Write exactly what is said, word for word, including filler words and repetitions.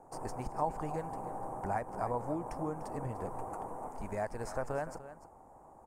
Es ist nicht aufregend, bleibt aber wohltuend im Hintergrund. Die Werte des Referenz